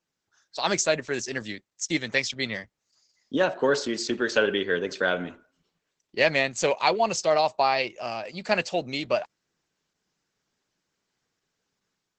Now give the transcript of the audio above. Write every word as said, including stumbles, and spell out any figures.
So I'm excited for this interview. Steven, thanks for being here. Yeah, of course, dude. Super excited to be here. Thanks for having me. Yeah, man. So I want to start off by, uh, you kind of told me, but